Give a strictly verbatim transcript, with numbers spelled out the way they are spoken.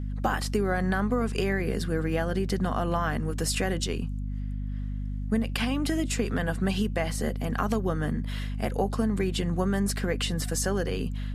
But there were a number of areas where reality did not align with the strategy. When it came to the treatment of Mihi Bassett and other women at Auckland Region Women's Corrections Facility,